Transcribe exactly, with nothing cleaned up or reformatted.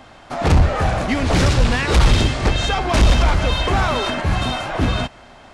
You in trouble now? Someone's about to blow!